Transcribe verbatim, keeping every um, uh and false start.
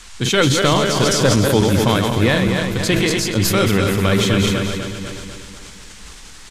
The show starts at seven forty-five p m. For tickets and further information,